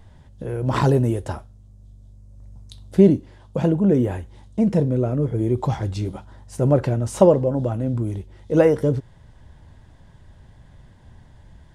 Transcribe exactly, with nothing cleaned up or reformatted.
ma xalinaya taa fiiri waxa lagu leeyahay Inter Milan wuxuu yiri koox cajiib ah isla markaana sabar baan u baahnayn buu yiri ilaa ay qayb